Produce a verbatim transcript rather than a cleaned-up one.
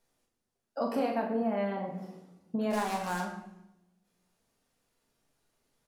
โอเคค่ะพี่แอนมีอะไรอะคะ